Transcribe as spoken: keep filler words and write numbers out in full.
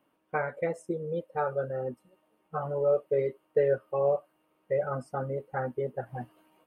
هر کسی می‌تواند آن را به دلها به آسانی تغییر دهد.